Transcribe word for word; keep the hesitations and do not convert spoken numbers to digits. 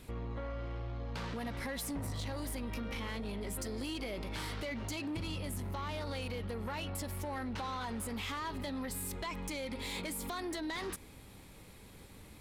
When a person's chosen companion is deleted, their dignity is violated. The right to form bonds and have them respected is fundamental.